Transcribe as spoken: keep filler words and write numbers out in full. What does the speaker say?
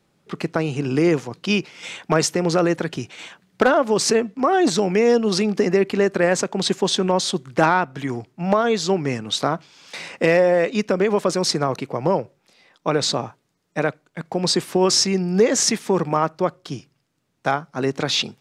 porque está em relevo aqui, mas temos a letra aqui. Para você mais ou menos entender que letra é essa, como se fosse o nosso W, mais ou menos, tá? É, e também vou fazer um sinal aqui com a mão. Olha só, era, é como se fosse nesse formato aqui, tá? A letra Shin.